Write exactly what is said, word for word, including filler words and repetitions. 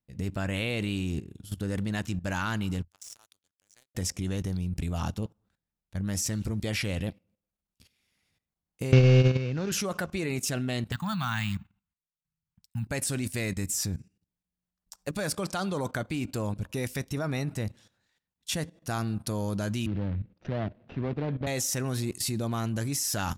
dei pareri su determinati brani del passato, del presente, scrivetemi in privato, per me è sempre un piacere. E non riuscivo a capire inizialmente come mai un pezzo di Fedez, e poi ascoltando l'ho capito, perché effettivamente c'è tanto da dire, cioè ci potrebbe essere, uno si, si domanda chissà